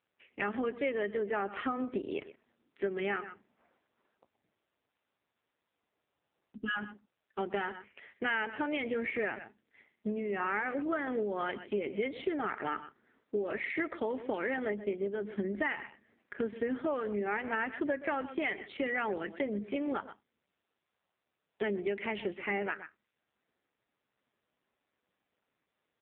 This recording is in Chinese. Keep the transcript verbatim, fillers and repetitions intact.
然后这个就叫汤底，怎么样？啊，好的，那汤面就是女儿问我姐姐去哪儿了，我矢口否认了姐姐的存在，可随后女儿拿出的照片却让我震惊了。那你就开始猜吧。